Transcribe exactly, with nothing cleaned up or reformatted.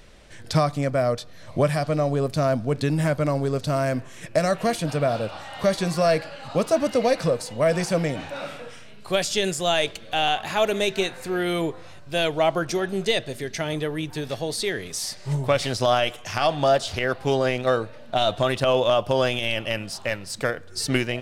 talking about what happened on Wheel of Time, what didn't happen on Wheel of Time, and our questions about it. Questions like, what's up with the White Cloaks? Why are they so mean? Questions like uh, how to make it through the Robert Jordan dip if you're trying to read through the whole series. Ooh. Questions like how much hair pulling or uh, ponytail uh, pulling and, and, and skirt smoothing